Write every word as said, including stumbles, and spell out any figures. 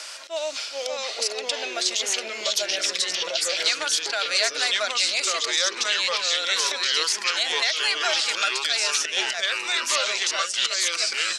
Bo, bo po skończonym macierzyńskim nie ma zamiar wrócić do pracy. Nie ma sprawy, jak najbardziej. Niech się to uczyni do rozwoju dziecka, nie? Jak najbardziej matka jest i tak cały czas dzieckiem.